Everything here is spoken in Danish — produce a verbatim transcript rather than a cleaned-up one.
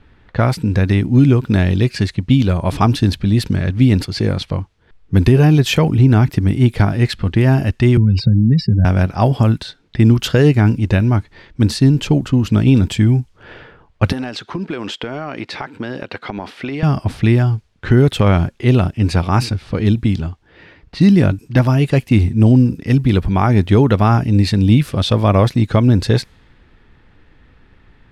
Carsten, da det er udelukkende af elektriske biler og fremtidens bilisme, at vi interesserer os for. Men det, der er lidt sjovt lige nøjagtigt med eCar Expo, det er, at det er jo altså en messe, der har været afholdt. Det er nu tredje gang i Danmark, men siden to tusind og enogtyve. Og den er altså kun blevet større i takt med, at der kommer flere og flere køretøjer eller interesse for elbiler. Tidligere, der var ikke rigtig nogen elbiler på markedet. Jo, der var en Nissan Leaf, og så var der også lige kommet en Tesla.